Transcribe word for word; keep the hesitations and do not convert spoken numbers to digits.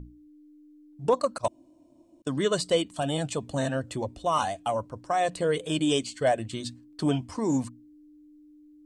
Book a call with the Real Estate Financial Planner to apply our proprietary A D H strategies to improve